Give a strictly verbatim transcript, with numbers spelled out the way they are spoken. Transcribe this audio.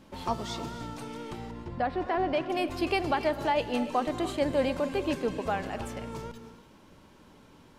অবশ্যই। দর্শক তাহলে দেখে নিই chicken butterfly in potato shell তৈরি করতে কি কি উপকরণ লাগছে।